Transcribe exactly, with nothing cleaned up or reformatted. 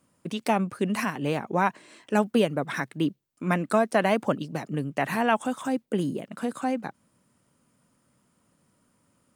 พฤติกรรมพื้นฐานเลยอะว่าเราเปลี่ยนแบบหักดิบมันก็จะได้ผลอีกแบบนึงแต่ถ้าเราค่อยๆเปลี่ยนค่อยๆแบบ